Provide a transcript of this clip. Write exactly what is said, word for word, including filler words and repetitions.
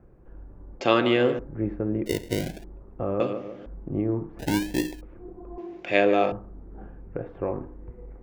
Tanya recently opened a new seafood Paella restaurant.